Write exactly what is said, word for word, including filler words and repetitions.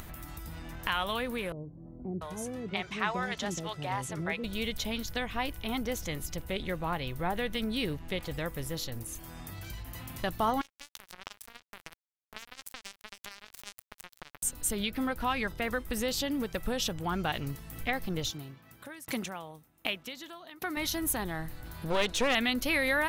alloy wheels, and power adjustable gas and brake you to change their height and distance to fit your body rather than you fit to their positions. The following so you can recall your favorite position with the push of one button: air conditioning, cruise control, a digital information center, wood trim interior